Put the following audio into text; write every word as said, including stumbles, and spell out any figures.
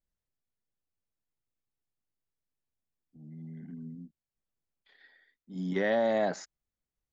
Hum, yes.